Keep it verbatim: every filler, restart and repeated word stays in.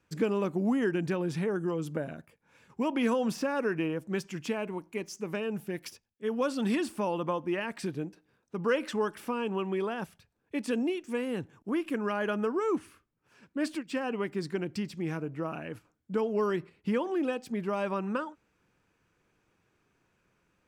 He's going to look weird until his hair grows back. We'll be home Saturday if Mister Chadwick gets the van fixed. It wasn't his fault about the accident. The brakes worked fine when we left. It's a neat van. We can ride on the roof. Mister Chadwick is going to teach me how to drive. Don't worry, he only lets me drive on mountains.